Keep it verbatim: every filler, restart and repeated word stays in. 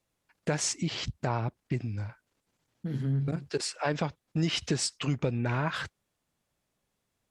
dass ich da bin. Mhm. Das einfach nicht das drüber nachdenken,